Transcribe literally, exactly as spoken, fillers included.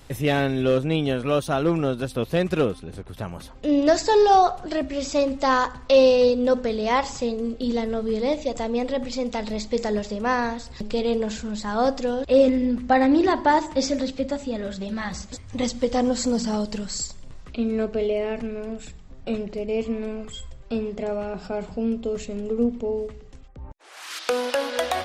Decían los niños, los alumnos de estos centros. Les escuchamos. No solo representa eh, no pelearse y la no violencia, también representa el respeto a los demás, querernos unos a otros. El, para mí la paz es el respeto hacia los demás. Respetarnos unos a otros. En no pelearnos, en querernos, en trabajar juntos, en grupo.